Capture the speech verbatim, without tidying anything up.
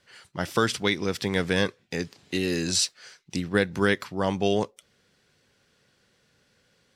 My first weightlifting event, it is the Red Brick Rumble